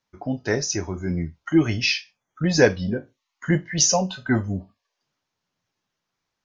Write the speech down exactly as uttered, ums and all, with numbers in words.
comtesse est revenue plus riche, plus habile, plus puissante que vous.